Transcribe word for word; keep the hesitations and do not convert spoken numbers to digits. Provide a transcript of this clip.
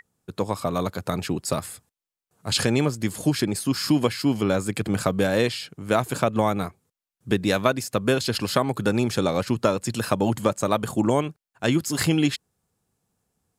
בתוך החלל הקטן שהוצף. השכנים אז דיווחו שניסו שוב ושוב להזיק את מכבי האש, ואף אחד לא ענה. בדיעבד הסתבר ששלושה מוקדנים של הרשות הארצית לכבאות והצלה בחולון היו צריכים להשתתף.